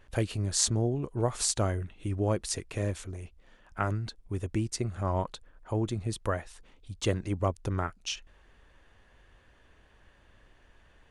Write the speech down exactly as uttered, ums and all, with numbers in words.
Taking a small, rough stone, he wiped it carefully, and, with a beating heart, holding his breath, he gently rubbed the match.